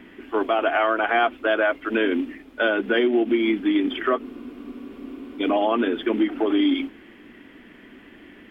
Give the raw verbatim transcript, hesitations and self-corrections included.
for about an hour and a half that afternoon. Uh, they will be the instructor on. It's going to be for the